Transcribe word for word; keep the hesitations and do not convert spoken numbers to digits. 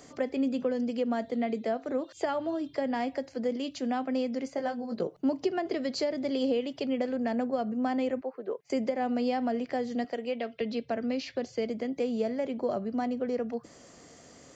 ಪ್ರತಿನಿಧಿಗಳೊಂದಿಗೆ ಮಾತನಾಡಿದ ಅವರು, ಸಾಮೂಹಿಕ ನಾಯಕತ್ವದಲ್ಲಿ ಚುನಾವಣೆ ಎದುರಿಸಲಾಗುವುದು. ಮುಖ್ಯಮಂತ್ರಿ ವಿಚಾರದಲ್ಲಿ ಹೇಳಿಕೆ ನೀಡಲು ನನಗೂ ಅಭಿಮಾನ ಇರಬಹುದು. ಸಿದ್ದರಾಮಯ್ಯ, ಮಲ್ಲಿಕಾರ್ಜುನ ಖರ್ಗೆ, ಡಾ ಜಿ ಪರಮೇಶ್ವರ್ ಸೇರಿದಂತೆ ಎಲ್ಲರಿಗೂ ಅಭಿಮಾನಿಗಳು ಇರಬಹುದು.